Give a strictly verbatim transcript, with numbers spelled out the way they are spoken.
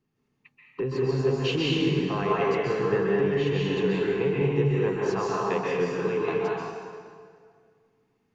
This was achieved by experimentation using many different sound effects with playlists.